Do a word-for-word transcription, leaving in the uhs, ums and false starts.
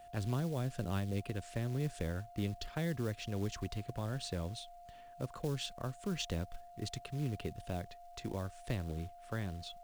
As my wife and I make it a family affair, the entire direction in which we take upon ourselves, of course, our first step is to communicate the fact to our family friends.